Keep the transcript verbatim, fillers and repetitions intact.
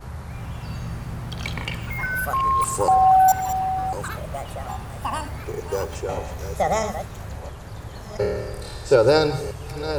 So then, so then,